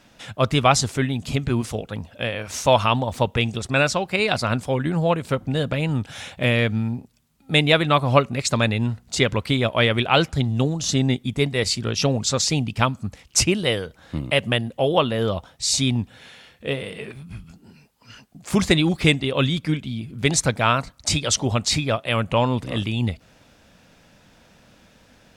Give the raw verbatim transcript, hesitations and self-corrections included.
Og det var selvfølgelig en kæmpe udfordring øh, for ham og for Bengals. Men altså okay, altså han får lynhurtigt ført dem ned ad banen. Øh, men jeg vil nok have holdt en ekstra mand inde til at blokere, og jeg vil aldrig nogensinde i den der situation, så sent i kampen, tillade, mm. at man overlader sin øh, fuldstændig ukendte og ligegyldige venstre guard til at skulle håndtere Aaron Donald ja. alene.